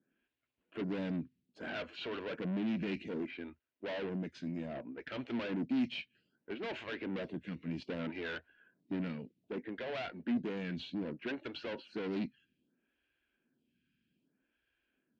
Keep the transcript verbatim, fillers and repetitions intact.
for them to have sort of like a mini vacation while we're mixing the album. They come to Miami Beach. There's no freaking record companies down here. You know, they can go out and be bands, you know, drink themselves silly.